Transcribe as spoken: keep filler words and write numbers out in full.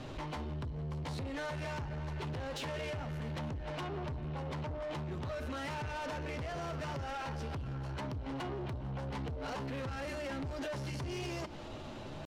Синага, дочери Африки, любовь моя до пределов галактики. Открываю я мудрость и силу.